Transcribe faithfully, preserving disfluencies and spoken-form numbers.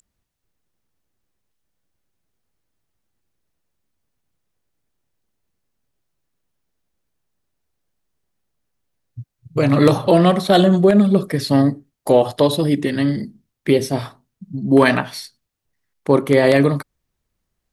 Bueno, los Honor salen buenos los que son costosos y tienen piezas buenas, porque hay algunos